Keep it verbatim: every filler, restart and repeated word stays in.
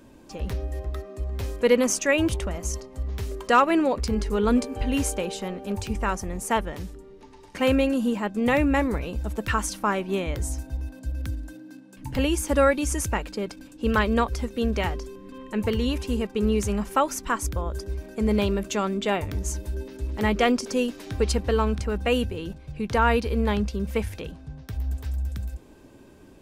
But in a strange twist, Darwin walked into a London police station in two thousand seven, claiming he had no memory of the past five years. Police had already suspected he might not have been dead and believed he had been using a false passport in the name of John Jones, an identity which had belonged to a baby who died in nineteen fifty.